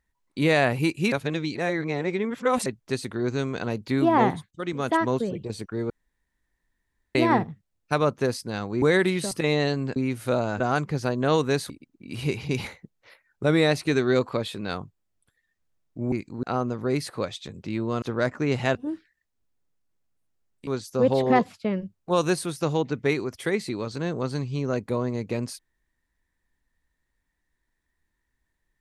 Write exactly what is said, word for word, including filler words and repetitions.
Yeah, he he kind of yeah, you're even for us. I disagree with him, and I do yeah, most, pretty much exactly. mostly disagree with him. Yeah. How about this now? We where do you sure. stand? We've uh, on because I know this. He, he, let me ask you the real question though. We, we on the race question. Do you want directly ahead? Mm-hmm. It was the Which whole question? Well, this was the whole debate with Tracy, wasn't it? Wasn't he like going against?